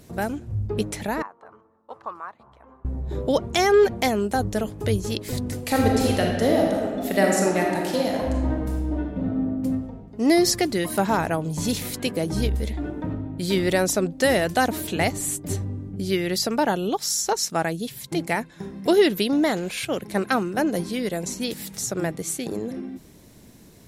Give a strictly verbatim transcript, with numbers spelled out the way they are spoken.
i träden och på marken. Och en enda droppe gift kan betyda döden för den som blir attackerad. Nu ska du få höra om giftiga djur. Djuren som dödar flest, djur som bara låtsas vara giftiga och hur vi människor kan använda djurens gift som medicin.